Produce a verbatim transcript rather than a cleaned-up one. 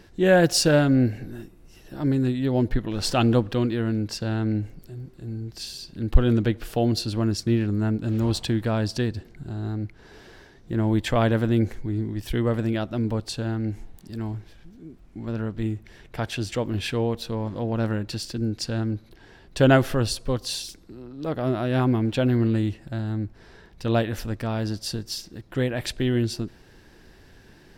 Yeah, it's. Um, I mean, you want people to stand up, don't you, and um, and, and and put in the big performances when it's needed, and then, and those two guys did. Um, you know, we tried everything, we, we threw everything at them, but um, you know, whether it be catches dropping short or, or whatever, it just didn't um, turn out for us. But look, I, I am, I'm genuinely um, delighted for the guys. It's it's a great experience.